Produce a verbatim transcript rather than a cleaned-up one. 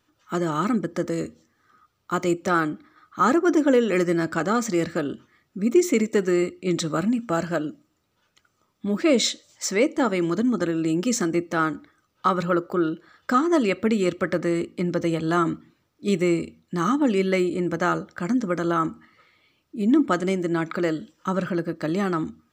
அது ஆரம்பித்தது. அதைத்தான் அறுபதுகளில் எழுதின கதாசிரியர்கள் விதி சிரித்தது என்று வர்ணிப்பார்கள். முகேஷ் ஸ்வேதாவை முதன் முதலில் எங்கே சந்தித்தான், அவர்களுக்குள் காதல் எப்படி ஏற்பட்டது என்பதையெல்லாம் இது நாவல் இல்லை என்பதால் கடந்துவிடலாம். இன்னும் பதினைந்து நாட்களில் அவர்களுக்கு கல்யாணம்.